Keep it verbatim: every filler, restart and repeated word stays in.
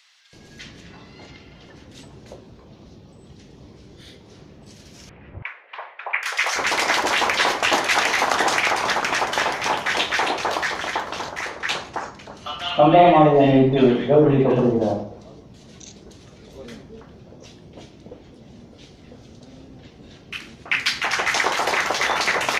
சந்தேகமானதை வைத்து கௌரவிக்கப்படுகிறார்.